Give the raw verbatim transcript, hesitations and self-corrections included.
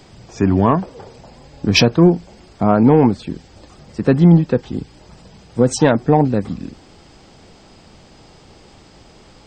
C'est loin? Le château? Ah non, monsieur. C'est à dix minutes à pied. Voici un plan de la ville.